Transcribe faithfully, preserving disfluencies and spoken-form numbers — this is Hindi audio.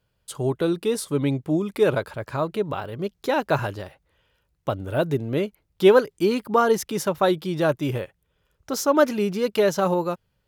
उस होटल के स्विमिंग पूल के रखरखाव के बारे में क्या कहा जाए, पंद्रह दिन में केवल एक बार इसकी सफाई की जाती है, तो समझ लीजिए कैसा होगा।